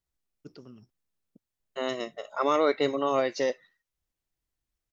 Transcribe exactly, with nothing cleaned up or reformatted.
গুরুত্বপূর্ণ। হ্যাঁ হ্যাঁ হ্যাঁ, আমারও এটাই মনে হয় যে